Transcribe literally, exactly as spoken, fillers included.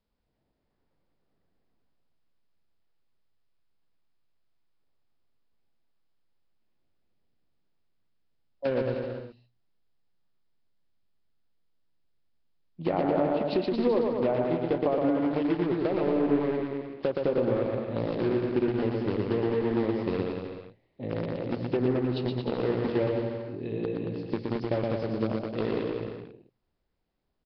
Evet. Yani açıkçası zor. Yani ilk defa bir ürüne giriyorsan o ürünün tasarımı, e, ürettirilmesi, denenilmesi, e, istemenin için o özel e, sitesinin sayfasında e,